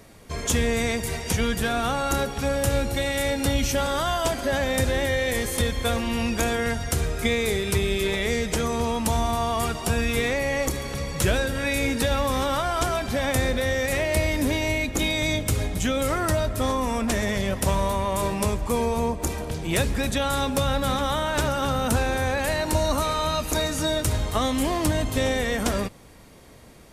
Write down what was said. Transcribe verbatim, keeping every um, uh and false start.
शुजाअत के निशान ठहरे सितमगर के लिए जो मौत ये जर्री जवान ठहरे, इन्हीं की जुर्रतों ने कौम को यकजा बनाया है। मुहाफिज अमन के हम